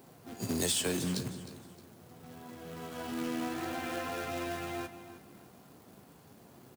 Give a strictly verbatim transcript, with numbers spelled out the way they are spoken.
Ne söyledin?